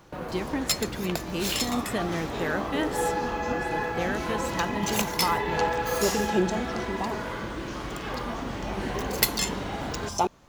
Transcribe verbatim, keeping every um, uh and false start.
Difference between patients and their therapists is that therapists haven't been taught yet. 여긴 괜찮으신가요?